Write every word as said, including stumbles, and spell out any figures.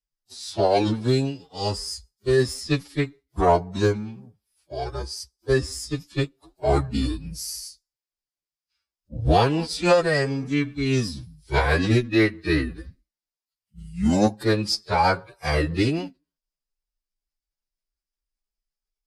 solving a specific problem for a specific audience. Once your M V P is validated, you can start adding